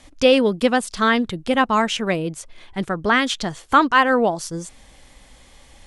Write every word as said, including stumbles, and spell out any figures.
Day will give us time to get up our charades, and for Blanche to thump at her waltzes.